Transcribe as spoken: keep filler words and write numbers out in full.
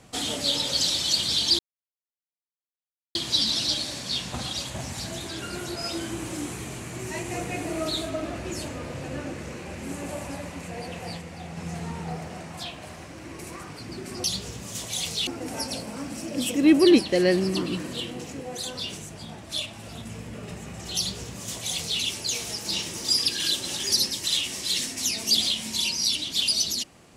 Scrivolita la luna.